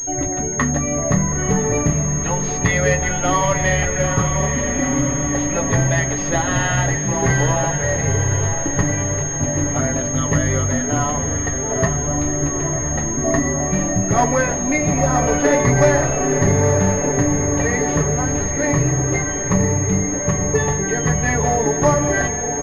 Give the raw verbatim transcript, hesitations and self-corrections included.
Don't stay when you're lonely, no. Just looking back inside it for me. That's not where you belong. Come with me, I will take you where things are like a dream. Everything all the wonder.